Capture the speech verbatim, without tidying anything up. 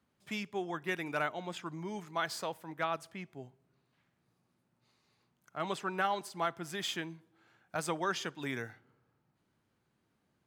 people were getting that I almost removed myself from God's people. I almost renounced my position as a worship leader.